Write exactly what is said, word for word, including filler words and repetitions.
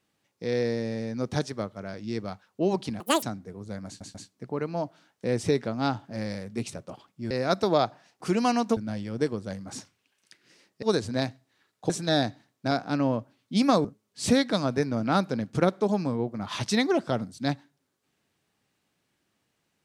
えー、の立場から言えば大きな資産でございます。でこれも、えー、成果が、えー、できたという、えー、あとは車の内容でございます。ここですね、ここですねなあの今成果が出るのはなんとねプラットフォームが動くのははちねんぐらいかかるんですね。